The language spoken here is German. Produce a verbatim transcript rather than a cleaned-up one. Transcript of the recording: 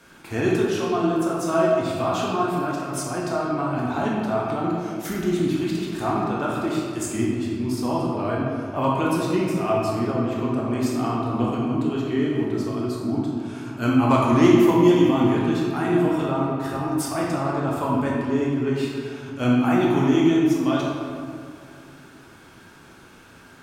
Kälte schon mal in letzter Zeit. Ich war schon mal vielleicht an zwei Tagen mal einen halben Tag lang, fühlte ich mich richtig krank. Da dachte ich, es geht nicht, ich muss zu Hause bleiben. Aber plötzlich ging es abends wieder und ich konnte am nächsten Abend dann doch in den Unterricht gehen und das war alles gut. Ähm, aber Kollegen von mir, die waren wirklich eine Woche lang krank, zwei Tage davon bettlägerig. Ähm, eine Kollegin zum Beispiel,